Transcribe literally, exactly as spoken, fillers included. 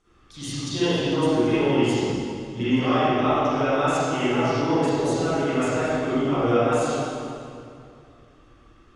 qui soutient et finance le terrorisme. L'Émirat est part du Hamas et est largement responsable des massacres commis par le Hamas.